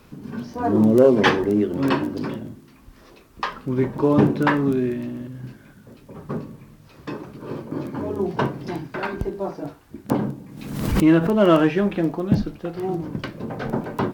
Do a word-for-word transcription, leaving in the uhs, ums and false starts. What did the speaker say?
לא, אבל הוא לעיר. ובקונטה ו... Il n'y en a pas dans la région qui en connaissent peut-être.